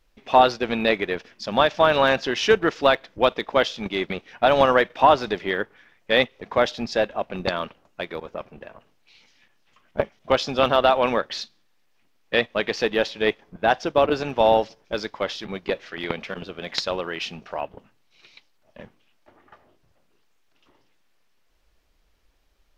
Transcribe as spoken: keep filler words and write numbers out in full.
positive and negative. So my final answer should reflect what the question gave me. I don't want to write positive here. Okay, the question said up and down. I go with up and down. All right, questions on how that one works? Okay, like I said yesterday, that's about as involved as a question would get for you in terms of an acceleration problem.